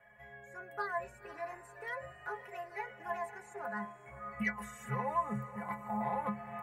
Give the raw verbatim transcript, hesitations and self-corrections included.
Som bara spelar en stund om kvällen när jag ska sova. Ja, så. Jaha.